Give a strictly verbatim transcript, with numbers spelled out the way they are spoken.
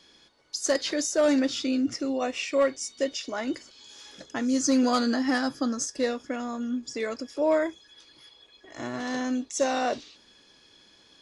Set your sewing machine to a short stitch length. I'm using one and a half on the scale from zero to four, and uh,